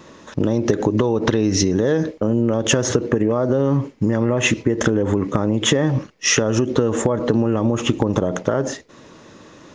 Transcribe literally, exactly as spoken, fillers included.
înainte cu două, trei zile. În această perioadă mi-am luat și pietrele vulcanice și ajută foarte mult la mușchii contractați.